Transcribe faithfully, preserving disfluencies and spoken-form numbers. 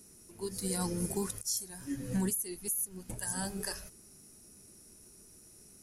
Umudugudu yungukira muri serivisi mutanga.